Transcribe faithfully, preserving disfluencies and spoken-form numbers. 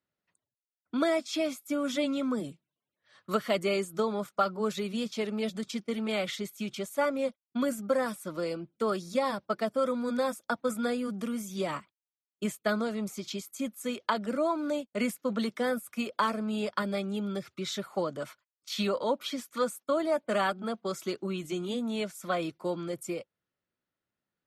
Мы отчасти уже не мы. Выходя из дома в погожий вечер между четырьмя и шестью часами, мы сбрасываем то «я», по которому нас опознают друзья, и становимся частицей огромной республиканской армии анонимных пешеходов, чье общество столь отрадно после уединения в своей комнате.